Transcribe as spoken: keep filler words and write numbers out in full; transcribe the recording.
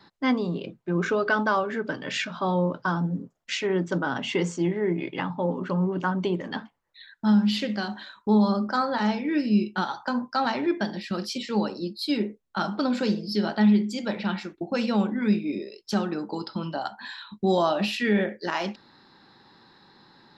那你比如说刚到日本的时候，嗯，是怎么学习日语，然后融入当地的呢？嗯，是的，我刚来日语，呃，刚刚来日本的时候，其实我一句，呃，不能说一句吧，但是基本上是不会用日语交流沟通的。我是来